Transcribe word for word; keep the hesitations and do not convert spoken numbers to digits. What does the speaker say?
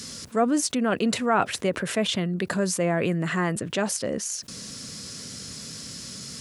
Robbers do not interrupt their profession because they are in the hands of justice.